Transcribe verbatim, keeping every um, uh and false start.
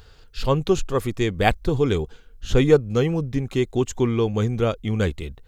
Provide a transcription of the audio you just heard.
সন্তোষ ট্রফিতে ব্যর্থ হলেও সৈয়দ নঈমুদ্দিনকে কোচ করল মহিন্দ্রা ইউনাইটেড